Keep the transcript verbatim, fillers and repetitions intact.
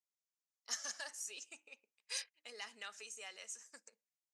Sí, en las no oficiales.